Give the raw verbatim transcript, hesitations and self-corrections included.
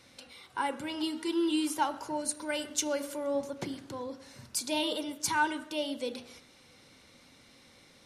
I bring you good news that will cause great joy for all the people. Today in the town of David,